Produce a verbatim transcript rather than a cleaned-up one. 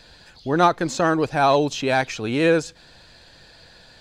We're not concerned with how old she actually is.